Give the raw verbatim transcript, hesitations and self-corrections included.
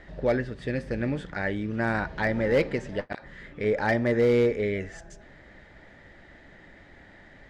¿Cuáles opciones tenemos? Hay una A M D que se llama eh, A M D eh,